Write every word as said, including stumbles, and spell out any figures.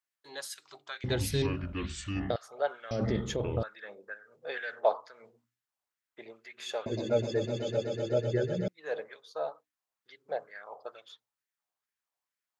Ne sıklıkta gidersin? gidersin? Aslında nadir, çok nadiren giderim. Öyle baktım, bilindik şarkıcılar giderim. Yoksa gitmem ya o kadar.